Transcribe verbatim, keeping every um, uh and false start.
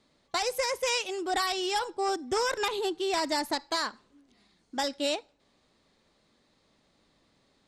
पैसे से इन बुराइयों को दूर नहीं किया जा सकता, बल्कि